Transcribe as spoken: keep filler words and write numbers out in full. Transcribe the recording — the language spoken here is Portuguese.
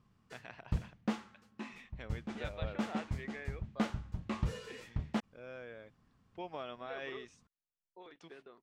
É muito e da hora. Apaixonado, me ganhou fácil. Ai, ai. Pô, mano, mas... Oi, tu... perdão.